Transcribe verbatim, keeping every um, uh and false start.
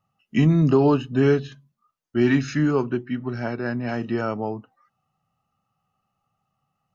In those days, very few of the people had any idea about